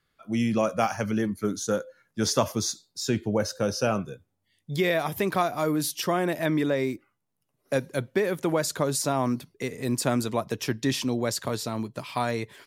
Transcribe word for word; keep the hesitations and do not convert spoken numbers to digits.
Were you like that heavily influenced that your stuff was super West Coast sounding? Yeah, I think I, I was trying to emulate a, a bit of the West Coast sound in terms of like the traditional West Coast sound with the high